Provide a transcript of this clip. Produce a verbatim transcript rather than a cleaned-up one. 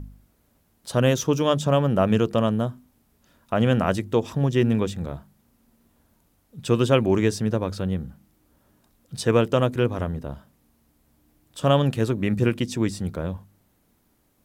자네의 소중한 처남은 남미로 떠났나? 아니면 아직도 황무지에 있는 것인가? 저도 잘 모르겠습니다, 박사님. 제발 떠났기를 바랍니다. 처남은 계속 민폐를 끼치고 있으니까요.